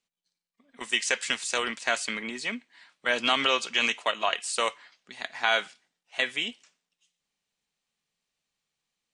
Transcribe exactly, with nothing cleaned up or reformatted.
with the exception of sodium, potassium, magnesium, whereas nonmetals are generally quite light. So we ha have heavy,